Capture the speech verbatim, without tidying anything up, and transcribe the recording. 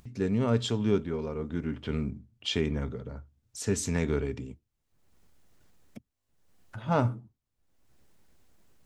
kilitleniyor, açılıyor diyorlar o gürültünün şeyine göre. Sesine göre diyeyim. Ha,